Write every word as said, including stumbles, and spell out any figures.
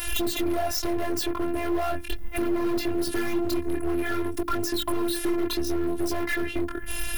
Just to ask and answer when they arrived, and Wellington was very indignant when he heard of the prince's gross favoritism of his archer Hubert.